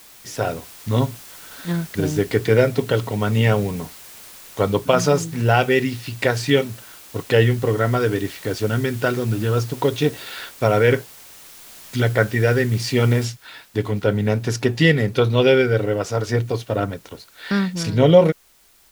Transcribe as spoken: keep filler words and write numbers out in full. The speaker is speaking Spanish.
¿no? Okay. Desde que te dan tu calcomanía uno. Cuando pasas uh-huh. la verificación, porque hay un programa de verificación ambiental donde llevas tu coche para ver la cantidad de emisiones de contaminantes que tiene, entonces no debe de rebasar ciertos parámetros. Uh-huh. Si no lo